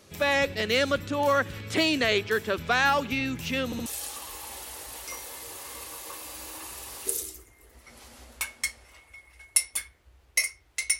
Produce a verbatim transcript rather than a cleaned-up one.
Expect an immature teenager to value human.